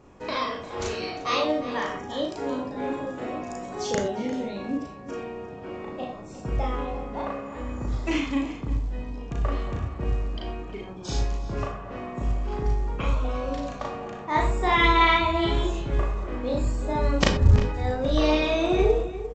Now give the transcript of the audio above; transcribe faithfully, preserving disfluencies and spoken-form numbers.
I'm Bani. Children. Let's start. Aside with some